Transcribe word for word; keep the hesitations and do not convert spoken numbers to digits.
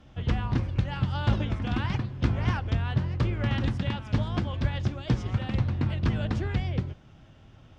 Yeah, yeah, oh, he's not? Yeah, man. He ran his dad's formal graduation day into a tree.